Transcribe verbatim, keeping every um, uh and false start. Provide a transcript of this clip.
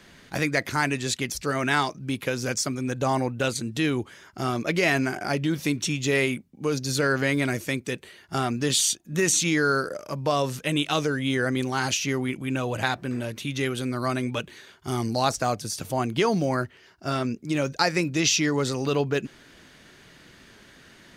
I think that kind of just gets thrown out because that's something that Donald doesn't do. Um, again, I do think T J was deserving, and I think that um, this this year above any other year. I mean, last year we we know what happened. Uh, T J was in the running, but um, lost out to Stephon Gilmore. Um, you know, I think this year was a little bit